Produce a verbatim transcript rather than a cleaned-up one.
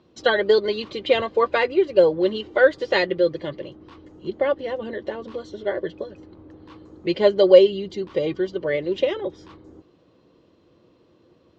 started building a YouTube channel four or five years ago when he first decided to build the company, he'd probably have one hundred thousand plus subscribers plus. Because the way YouTube favors the brand new channels.